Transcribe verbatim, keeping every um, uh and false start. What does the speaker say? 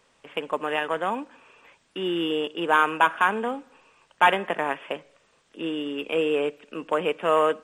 hacen como de algodón y, y van bajando para enterrarse. Y eh, pues esto